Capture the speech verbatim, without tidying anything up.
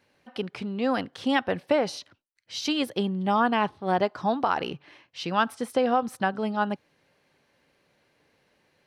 and canoe and camp and fish. She's a non-athletic homebody. She wants to stay home snuggling on the